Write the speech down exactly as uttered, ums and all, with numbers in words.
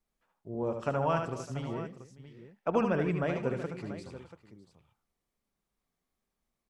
وقنوات رسمية، أبو الملايين ما يقدر يفكر يوصل.